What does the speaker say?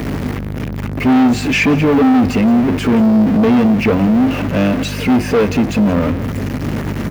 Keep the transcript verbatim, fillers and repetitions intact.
Please schedule a meeting between me and John at three thirty tomorrow.